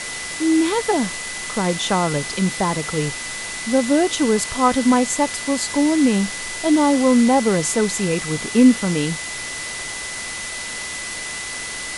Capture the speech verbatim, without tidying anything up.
"Never!" cried Charlotte emphatically. "The virtuous part of my sex will scorn me, and I will never associate with infamy."